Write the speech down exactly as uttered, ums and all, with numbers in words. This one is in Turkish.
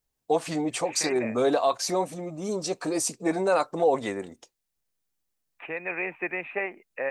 O filmi çok severim. Şeyde, Böyle aksiyon filmi deyince klasiklerinden aklıma o gelir ilk. Keanu Reeves dediğin şey e,